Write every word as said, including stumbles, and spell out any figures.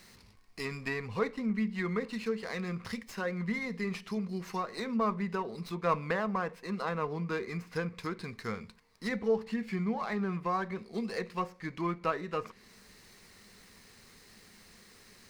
In dem heutigen Video möchte ich euch einen Trick zeigen, wie ihr den Sturmrufer immer wieder und sogar mehrmals in einer Runde instant töten könnt. Ihr braucht hierfür nur einen Wagen und etwas Geduld, da ihr das